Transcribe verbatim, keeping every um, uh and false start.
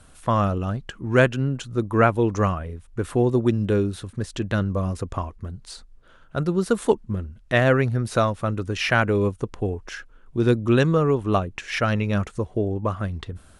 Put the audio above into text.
firelight reddened the gravel drive before the windows of Mister Dunbar's apartments, and there was a footman airing himself under the shadow of the porch, with a glimmer of light shining out of the hall behind him.